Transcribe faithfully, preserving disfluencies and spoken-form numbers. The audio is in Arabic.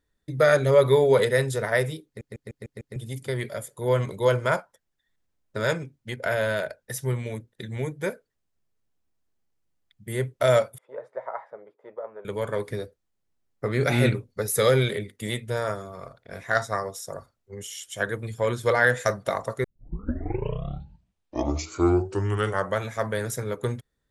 بقى اللي هو جوه ايرانج العادي الجديد كده بيبقى في جوه جوه الماب. تمام، بيبقى اسمه المود. المود ده بيبقى فيه أسلحة أحسن بكتير بقى من اللي بره وكده، فبيبقى امم. حلو. بس هو ال- الجديد ده يعني حاجة صعبة الصراحة، مش مش عاجبني خالص ولا عاجب حد أعتقد. خلاص، فبطلنا نلعب بقى لنا حبة يعني. مثلا لو كنت